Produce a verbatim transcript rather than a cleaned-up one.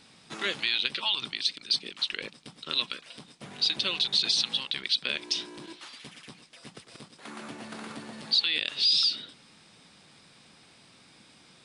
Great music. All of the music in this game is great. I love it. It's intelligent systems, what do you expect? So yes...